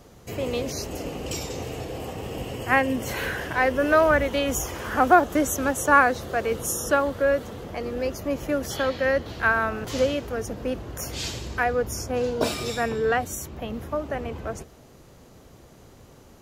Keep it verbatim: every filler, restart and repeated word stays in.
Finished. And I don't know what it is about this massage, but it's so good and it makes me feel so good. Um, today it was a bit, I would say, even less painful than it was